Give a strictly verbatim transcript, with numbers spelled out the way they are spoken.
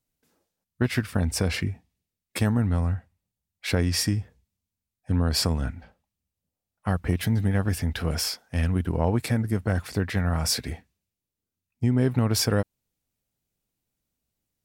Richard Franceschi, Cameron Miller, Shaisi, and Marissa Lind. Our patrons mean everything to us, and we do all we can to give back for their generosity. You may have noticed that our